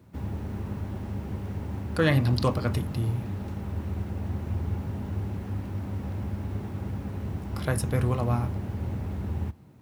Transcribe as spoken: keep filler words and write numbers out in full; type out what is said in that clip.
ก็ยังเห็นทำตัวปกติดีใครจะไปรู้ล่ะว่า